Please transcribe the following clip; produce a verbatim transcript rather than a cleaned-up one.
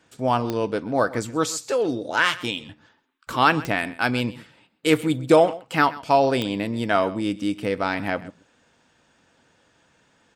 want a little bit more, because we're still lacking content. I mean, if we don't count Pauline, and, you know, we at D K Vine have